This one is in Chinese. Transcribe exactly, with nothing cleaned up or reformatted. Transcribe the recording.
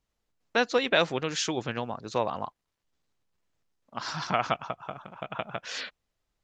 那做一百个俯卧撑就十五分钟嘛，就做完了。哈哈哈哈哈哈！